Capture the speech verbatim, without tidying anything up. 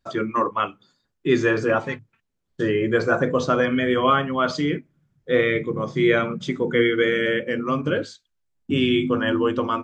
normal. Y desde hace, sí, desde hace cosa de medio año o así, eh, conocí a un chico que vive en Londres y con él voy tomando